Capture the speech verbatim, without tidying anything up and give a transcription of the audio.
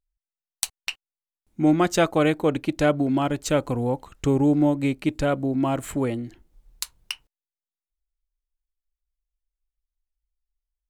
Muma chakore kod kitabu mar chakruok to rumo gi kitabu mar fweny.